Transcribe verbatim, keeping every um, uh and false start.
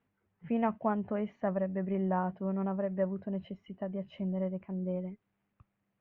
Fino a quanto essa avrebbe brillato, non avrebbe avuto necessità di accendere le candele.